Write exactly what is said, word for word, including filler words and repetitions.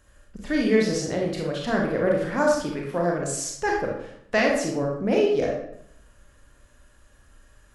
But three years isn't any too much time to get ready for housekeeping before having a speck of fancy work made yet.